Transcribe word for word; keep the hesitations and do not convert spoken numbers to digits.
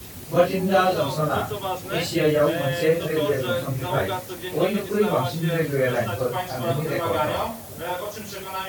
버진다 정서나 에시아याव मोनसे रेलवे जंक्शननिफ्राय बयनिख्रुइ बांसिन रेलवे लाइनफोर थांनायनि रेकर्ड दं।